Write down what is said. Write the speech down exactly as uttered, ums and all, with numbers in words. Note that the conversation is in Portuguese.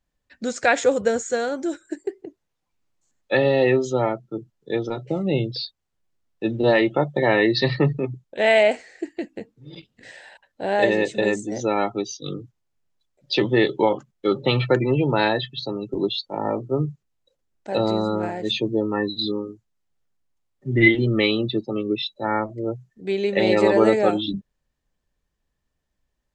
dos cachorros dançando. É, exato, exatamente. Daí pra trás. É. Ai, gente, É, é mas é. bizarro, assim. Deixa eu ver, ó, eu tenho os Padrinhos Mágicos também que eu gostava. Padrinhos Ah, deixa eu Mágicos. ver mais um. Billy Mandy eu também gostava. Billy É, Mandy era Laboratório legal. de